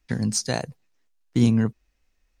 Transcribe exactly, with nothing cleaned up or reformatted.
instead, being